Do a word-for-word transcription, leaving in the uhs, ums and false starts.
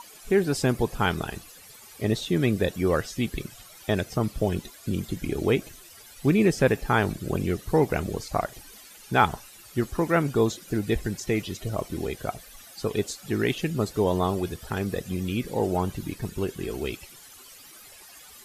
Here's a simple timeline, and assuming that you are sleeping and at some point need to be awake, we need to set a time when your program will start. Now, your program goes through different stages to help you wake up, so its duration must go along with the time that you need or want to be completely awake.